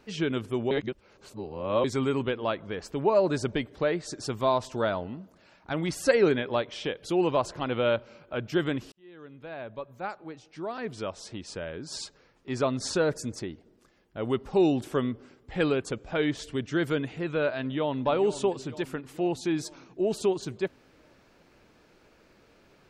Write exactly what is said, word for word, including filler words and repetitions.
vision of the world is a little bit like this. The world is a big place, it's a vast realm, and we sail in it like ships. All of us kind of are, are driven here and there, but that which drives us, he says, is uncertainty. Uh, we're pulled from pillar to post, we're driven hither and yon by all sorts of different forces, all sorts of different